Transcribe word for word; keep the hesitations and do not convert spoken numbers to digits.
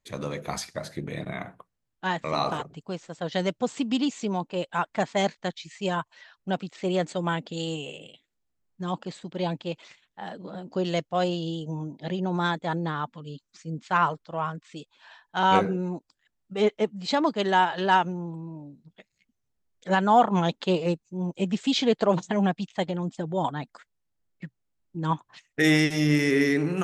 cioè dove caschi, caschi bene, ecco. Eh Tra sì, l'altro. infatti, questo sta succedendo. È possibilissimo che a Caserta ci sia una pizzeria, insomma, che, no, che superi anche eh, quelle poi mh, rinomate a Napoli, senz'altro, anzi. Eh, Ehm, beh, eh, diciamo che la, la, mh, la norma è che è, mh, è difficile trovare una pizza che non sia buona, ecco. No? E no,